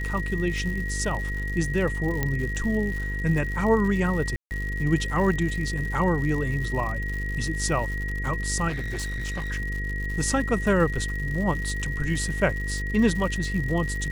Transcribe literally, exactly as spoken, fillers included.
calculation itself is therefore only a tool, and that our reality, in which our duties and our real aims lie, is itself outside of this construction. The psychotherapist wants to produce effects, inasmuch as he wants to